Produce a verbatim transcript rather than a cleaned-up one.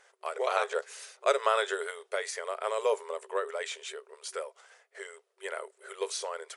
I had a what manager. Happened? I had a manager who basically, and I, and I love him and I have a great relationship with him still, who, you know, who loves signing to